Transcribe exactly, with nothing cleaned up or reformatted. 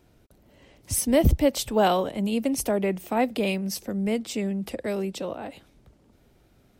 Smith pitched well and even started five games from mid-June to early July.